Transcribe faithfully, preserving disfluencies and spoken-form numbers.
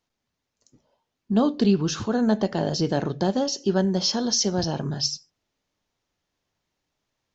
Nou tribus foren atacades i derrotades i van deixar les seves armes.